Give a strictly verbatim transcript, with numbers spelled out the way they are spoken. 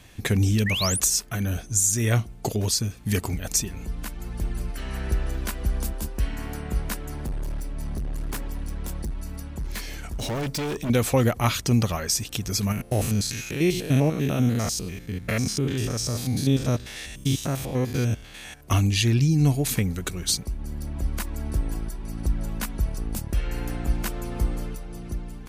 können hier bereits eine sehr große Wirkung erzielen. Heute in der Folge achtunddreißig geht es um ein offenes Gespräch. Ganz wirklich, was da funktioniert hat. Ich darf heute Angeline Ruffing begrüßen.